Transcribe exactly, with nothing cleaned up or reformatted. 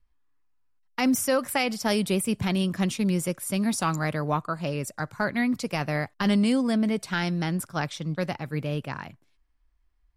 I'm so excited to tell you JCPenney and country music singer-songwriter Walker Hayes are partnering together on a new limited-time men's collection for the everyday guy.